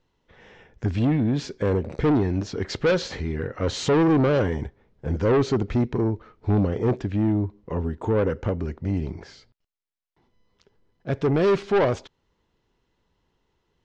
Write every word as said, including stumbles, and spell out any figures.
The views and opinions expressed here are solely mine and those of the people whom I interview or record at public meetings. At the May fourth,